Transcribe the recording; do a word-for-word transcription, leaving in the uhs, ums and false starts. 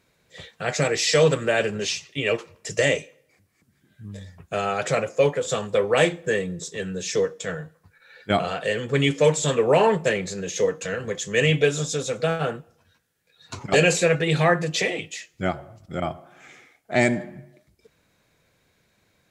And I try to show them that in the, you know, today. Uh, I try to focus on the right things in the short term. Yeah. Uh, and when you focus on the wrong things in the short term, which many businesses have done, yeah. then it's going to be hard to change. Yeah, yeah. And